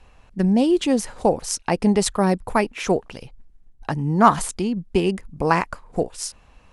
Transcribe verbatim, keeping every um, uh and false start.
The Major's horse I can describe quite shortly. A nasty, big, black horse.